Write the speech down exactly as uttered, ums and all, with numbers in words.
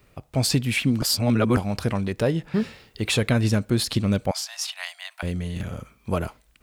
pensée du film sans la rentrer dans le détail, mmh. et que chacun dise un peu ce qu'il en a pensé, s'il a aimé, pas aimé, euh, voilà.